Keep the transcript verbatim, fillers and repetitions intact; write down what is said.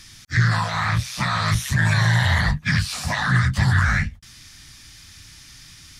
Your first love is funny to me.